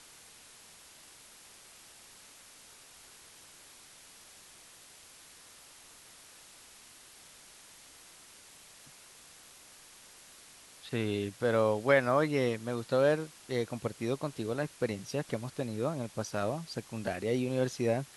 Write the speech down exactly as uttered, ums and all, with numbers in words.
Sí, pero bueno, oye, me gustó haber eh, compartido contigo las experiencias que hemos tenido en el pasado, secundaria y universidad.